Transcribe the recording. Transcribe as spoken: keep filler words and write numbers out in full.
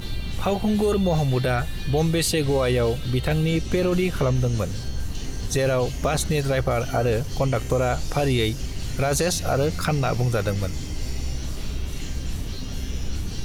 फावखुंगुर महमूदआ बम्बेचे गवायाव बिथांनि पेर'डि खालामदोंमोन, जेराव बासनि ड्राइभार आरो कन्डाक्टरा फारियै राजेश आरो खान्ना बुंजादोंमोन।